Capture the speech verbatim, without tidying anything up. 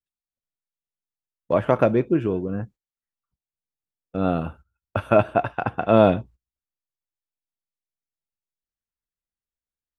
Eu acho que eu acabei com o jogo, né? Ah. Ah.